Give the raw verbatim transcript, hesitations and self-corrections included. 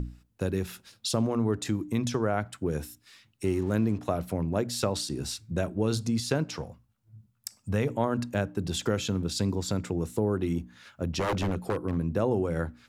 that if someone were to interact with a lending platform like Celsius that was decentral, they aren't at the discretion of a single central authority, a judge in a courtroom in Delaware,